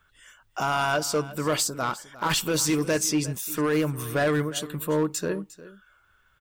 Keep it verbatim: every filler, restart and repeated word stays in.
Uh, so the rest of that, Ash versus. Evil Dead Season three, I'm very much looking forward to.